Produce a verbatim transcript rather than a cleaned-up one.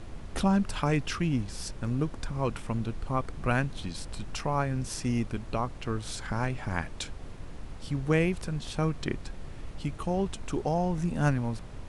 climbed high trees and looked out from the top branches to try and see the doctor's high hat. He waved and shouted. He called to all the animals